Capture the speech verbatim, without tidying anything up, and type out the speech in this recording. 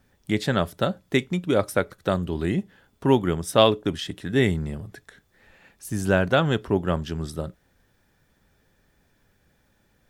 Geçen hafta teknik bir aksaklıktan dolayı programı sağlıklı bir şekilde yayınlayamadık. Sizlerden ve programcımızdan